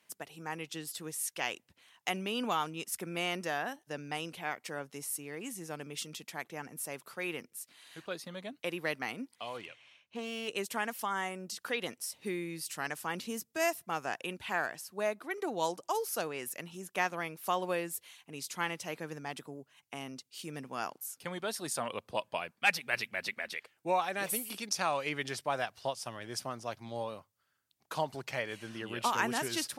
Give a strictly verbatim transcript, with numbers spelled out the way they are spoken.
but he manages to escape. And meanwhile, Newt Scamander, the main character of this series, is on a mission to track down and save Credence. Who plays him again? Eddie Redmayne. Oh, yep. He is trying to find Credence, who's trying to find his birth mother in Paris, where Grindelwald also is, and he's gathering followers, and he's trying to take over the magical and human worlds. Can we basically sum up the plot by magic, magic, magic, magic? Well, and yes. I think you can tell even just by that plot summary, this one's like more complicated than the original. Oh, and that's was... just